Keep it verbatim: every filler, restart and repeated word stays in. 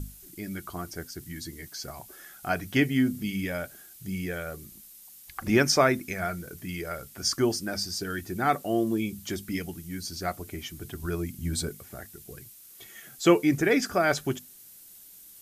in the context of using Excel. Uh, to give you the uh, the um, the insight and the uh, the skills necessary to not only just be able to use this application, but to really use it effectively. So in today's class, which